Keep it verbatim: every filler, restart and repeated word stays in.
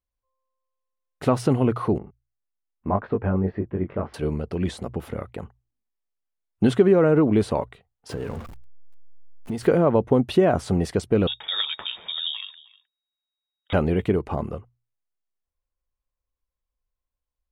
Klassen har lektion. Max och Penny sitter i klassrummet och lyssnar på fröken. Nu ska vi göra en rolig sak, säger hon. Ni ska öva på en pjäs som ni ska spela upp. Penny räcker upp handen.